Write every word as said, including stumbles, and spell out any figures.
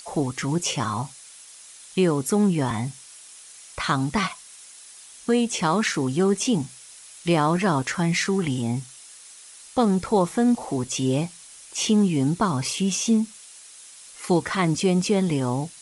虎竹桥，柳宗元。唐代。危桥属幽静，缭绕穿疏林。迸拓分苦节，青云抱虚心。俯看涓涓流，